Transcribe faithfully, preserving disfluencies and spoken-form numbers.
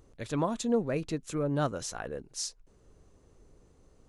Doctor Martineau waited through another silence.